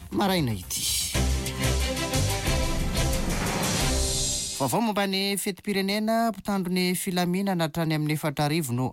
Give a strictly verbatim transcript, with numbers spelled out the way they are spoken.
maraina ity. Vaovao momba ny feti-pirenena mpitandro ny filaminana hatrany amin'ny efatra arivo no